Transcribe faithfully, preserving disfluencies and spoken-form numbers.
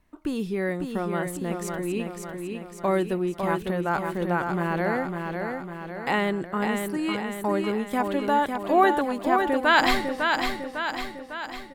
Be hearing be from hearing us next from week, next week or the week or after the that, after for that, that matter. matter matter and honestly, and honestly or the week after that or the week after that